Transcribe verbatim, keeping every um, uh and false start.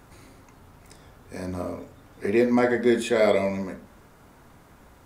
And uh, they didn't make a good shot on him.